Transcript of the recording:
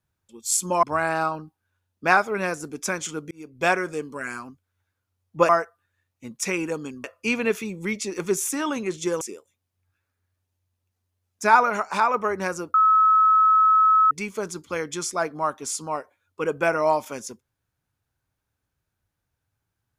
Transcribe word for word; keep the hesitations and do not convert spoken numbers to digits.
with Smart Brown. Mathurin has the potential to be better than Brown, but Smart and Tatum, and even if he reaches, if his ceiling is Jalen ceiling, Tyler Halliburton has a defensive player just like Marcus Smart, but a better offensive.